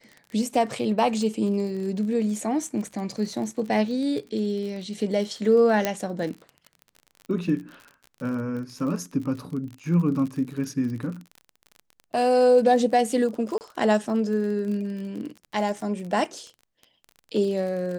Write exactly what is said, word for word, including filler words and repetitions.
Juste après le bac, j'ai fait une double licence, donc c'était entre Sciences Po Paris et j'ai fait de la philo à la Sorbonne. Ok. Euh, ça va, c'était pas trop dur d'intégrer ces écoles? Euh, ben, j'ai passé le concours à la fin de, à la fin du bac et, euh,